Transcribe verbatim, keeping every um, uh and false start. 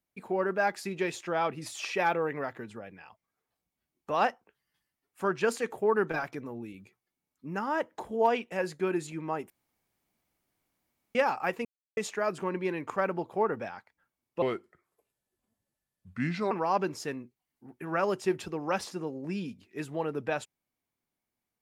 quarterback, C J Stroud, he's shattering records right now. But for just a quarterback in the league, not quite as good as you might. Yeah, I think C J Stroud's going to be an incredible quarterback. But, but Bijan Robinson, relative to the rest of the league, is one of the best.